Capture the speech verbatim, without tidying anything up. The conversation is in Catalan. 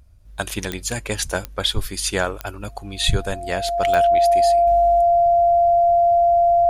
En finalitzar aquesta, va ser oficial en una comissió d'enllaç per l'armistici.